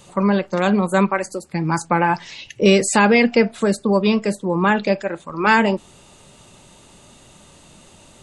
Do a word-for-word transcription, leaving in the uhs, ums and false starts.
reforma electoral nos dan para estos temas, para eh, saber qué fue, estuvo bien, qué estuvo mal, qué hay que reformar, en